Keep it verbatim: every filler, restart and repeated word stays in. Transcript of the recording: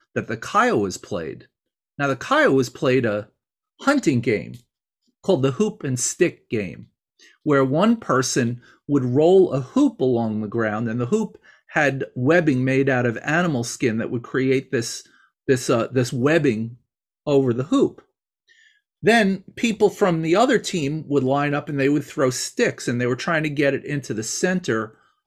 that the Kiowas played. Now, the Kiowas played a hunting game called the hoop and stick game, where one person would roll a hoop along the ground, and the hoop had webbing made out of animal skin that would create this this uh, this webbing over the hoop. Then people from the other team would line up and they would throw sticks, and they were trying to get it into the center